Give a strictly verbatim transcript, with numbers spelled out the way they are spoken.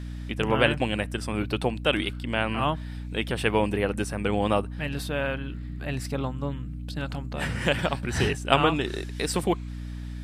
Utan det var Nej. väldigt många nätter som var ute och tomtar och gick. Men ja. det kanske var under hela december månad. Eller så älskar London sina tomtar. Ja, precis. Ja, ja. Men så fort